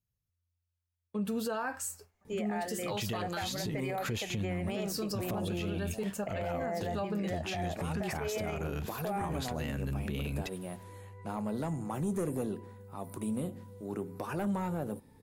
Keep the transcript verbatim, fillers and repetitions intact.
Und du sagst, du möchtest auswandern. Willst du unsere Freundschaft wurde deswegen zerbrechen? Also ich glaube nicht. நாமெல்லாம் மனிதர்கள் அப்படின்னு ஒரு பலமாக அதை